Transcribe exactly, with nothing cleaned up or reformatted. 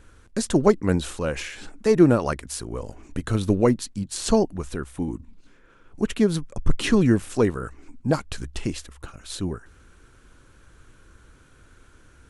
As to white men's flesh, they do not like it so well, because the whites eat salt with their food, which gives a peculiar flavor, not to the taste of connoisseur.